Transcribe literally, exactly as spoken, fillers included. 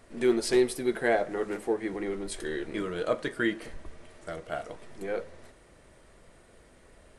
Doing the same stupid crap, and there would have been four people and he would have been screwed. He would have been up the creek without a paddle. Yep.